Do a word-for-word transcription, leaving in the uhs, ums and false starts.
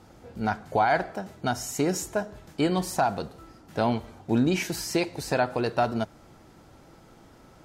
na quarta, na sexta e no sábado. Então, o lixo seco será coletado na